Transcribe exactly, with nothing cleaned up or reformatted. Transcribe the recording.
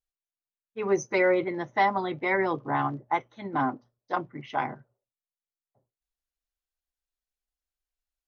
He was buried in the family burial ground at Kinmount, Dumfriesshire.